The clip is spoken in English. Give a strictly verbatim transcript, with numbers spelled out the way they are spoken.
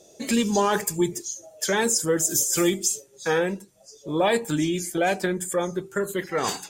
Lightly marked with transverse stripes and lightly flattened from the perfect round.